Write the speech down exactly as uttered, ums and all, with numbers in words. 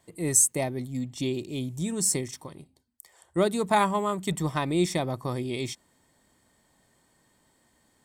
اس دبلیو جی ای دی رو سرچ کنید. رادیو پرهام هم که تو همه شبکه‌های اجتماعی